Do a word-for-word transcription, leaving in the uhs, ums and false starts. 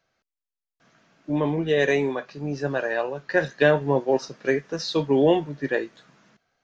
Uma mulher em uma camisa amarela carregando uma bolsa preta sobre o ombro direito.